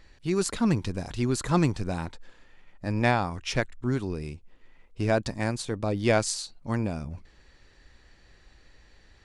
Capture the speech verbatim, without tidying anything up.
He was coming to that, he was coming to that, and now, checked brutally, he had to answer by yes or no.